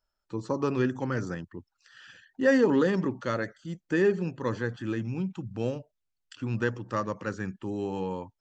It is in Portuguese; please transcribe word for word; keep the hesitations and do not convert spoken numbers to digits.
Tô só dando ele como exemplo. E aí eu lembro, cara, que teve um projeto de lei muito bom que um deputado apresentou